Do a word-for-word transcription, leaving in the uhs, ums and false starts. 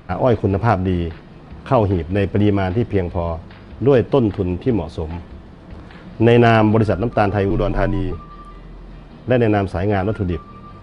อ้อยคุณภาพดีเข้าหีบในปริมาณที่เพียงพอด้วยต้นทุนที่เหมาะสมในนามบริษัทน้ำตาลไทยอุดรธานีและในนามสายงานวัตถุดิบ